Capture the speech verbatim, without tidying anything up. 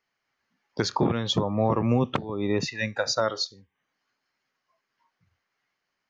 Descubren su amor mutuo y deciden casarse.